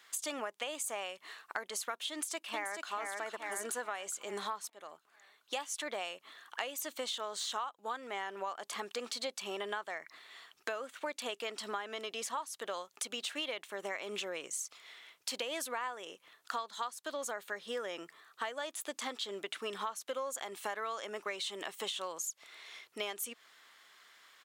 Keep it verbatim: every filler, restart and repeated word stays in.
what they say are disruptions to care caused by the presence of ICE in the hospital. Yesterday, ICE officials shot one man while attempting to detain another. Both were taken to Maimonides Hospital to be treated for their injuries. Today's rally, called Hospitals Are for Healing, highlights the tension between hospitals and federal immigration officials. Nancy